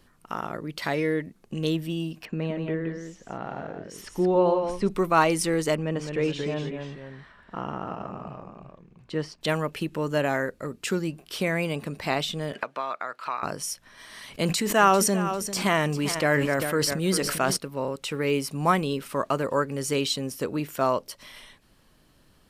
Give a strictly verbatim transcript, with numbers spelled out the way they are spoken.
uh, retired Navy commanders, uh, school supervisors, administration, uh, just general people that are, are truly caring and compassionate about our cause. In two thousand ten, we started our first music festival to raise money for other organizations that we felt